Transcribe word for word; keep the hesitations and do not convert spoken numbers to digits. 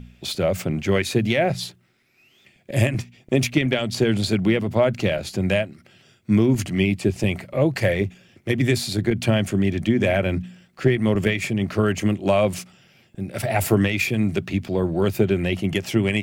stuff? And Joy said, yes. And then she came downstairs and said, we have a podcast. And that moved me to think, okay, maybe this is a good time for me to do that and create motivation, encouragement, love, and affirmation that people are worth it and they can get through any